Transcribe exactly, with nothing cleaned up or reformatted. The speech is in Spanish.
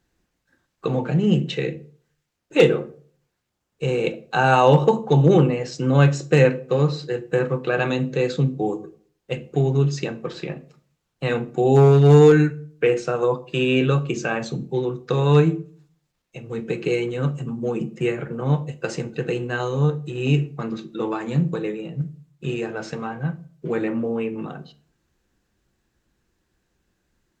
como caniche, pero eh, a ojos comunes, no expertos, el perro claramente es un poodle. Es poodle cien por ciento. Es un poodle, pesa dos kilos, quizás es un poodle toy. Es muy pequeño, es muy tierno, está siempre peinado y cuando lo bañan huele bien. Y a la semana huele muy mal.